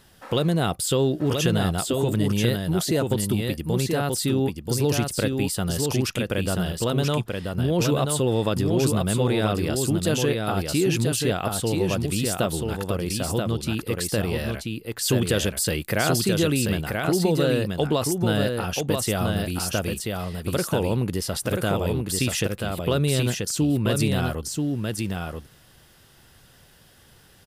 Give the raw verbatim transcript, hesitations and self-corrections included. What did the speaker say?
Plemená psov určené na uchovnenie musia podstúpiť bonitáciu, zložiť predpísané skúšky pre dané plemeno, môžu absolvovať rôzne memoriály a súťaže a tiež musia absolvovať výstavu, na ktorej sa hodnotí exteriér. Súťaže psej krásy delíme na klubové, oblastné a špeciálne výstavy. Vrcholom, kde sa stretávajú psi všetkých plemien, sú medzinárodné.